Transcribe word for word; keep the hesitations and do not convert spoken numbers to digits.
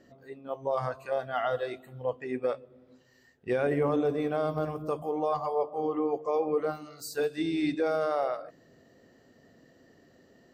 إن الله كان عليكم رقيبا. يا أيها الذين آمنوا اتقوا الله وقولوا قولا سديدا